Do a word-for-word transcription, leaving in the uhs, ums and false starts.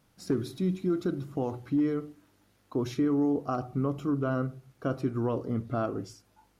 Substituted for Pierre Cochereau at Notre Dame Cathedral in Paris.